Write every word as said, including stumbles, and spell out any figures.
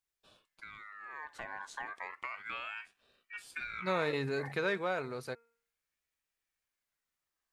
No, y de- quedó igual, o sea,